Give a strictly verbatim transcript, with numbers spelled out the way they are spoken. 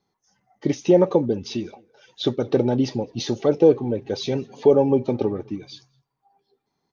Cristiano convencido, su paternalismo y su falta de comunicación fueron muy controvertidas.